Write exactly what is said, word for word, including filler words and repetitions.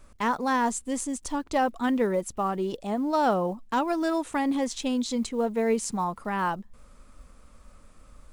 At last this is tucked up under its body, and lo, our little friend has changed into a very small crab.